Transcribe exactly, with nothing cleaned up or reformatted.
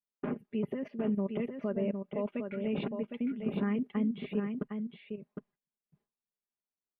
Pieces were noted for their perfect relation between design and shape.